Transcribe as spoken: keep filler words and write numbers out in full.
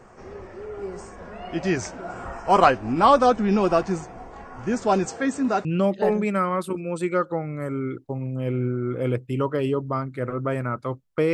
Yes. It is. All right. Now that we know that is, this one is facing that. No combinaba su música con el, con el, el estilo que ellos van, que era el vallenato, pero